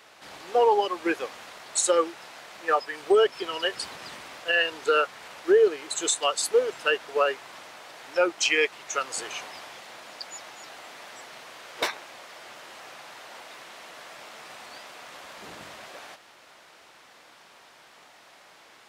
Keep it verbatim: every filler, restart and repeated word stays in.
not a lot of rhythm. So, you know, I've been working on it, and uh, really it's just like smooth takeaway, no jerky transition.